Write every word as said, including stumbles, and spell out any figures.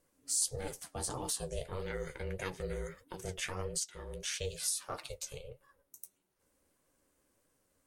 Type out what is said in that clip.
Smith was also the owner and governor of the Johnstown Chiefs hockey team.